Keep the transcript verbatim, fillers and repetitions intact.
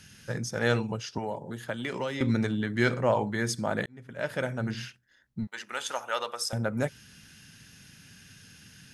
إنسانية للمشروع ويخليه قريب من اللي بيقرأ أو بيسمع، لأن في الآخر إحنا مش مش بنشرح رياضة بس، إحنا بنحكي